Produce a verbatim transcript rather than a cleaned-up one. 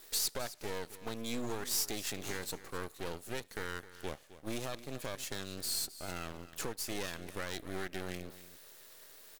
perspective, when you were stationed here as a parochial vicar, yeah. we had confessions um, towards the end, right? We were doing